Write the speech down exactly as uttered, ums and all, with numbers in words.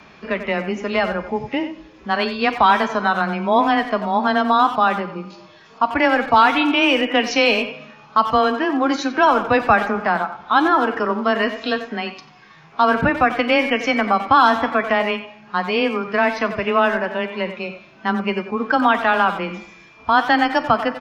கட்டு அப்படின்னு சொல்லி அவரை கூப்பிட்டு நிறைய பாட சொன்னாராம். நீ மோகனத்தை மோகனமா பாடு அப்படின்னு. அப்படி அவர் பாடிண்டே இருக்கிறச்சே அப்ப வந்து முடிச்சுட்டு அவர் போய் படுத்து விட்டாராம். ஆனா அவருக்கு ரொம்ப ரெஸ்ட்லெஸ் நைட். அவர் போய் படுத்துட்டே இருக்கிறச்சே நம்ம அப்பா ஆசைப்பட்டாரே அதே ருத்ராட்சம் பெரியவாளோட கழுத்துல இருக்கே, நமக்கு இது கொடுக்க மாட்டாளா அப்படின்னு பார்த்தானாக்க பக்கத்து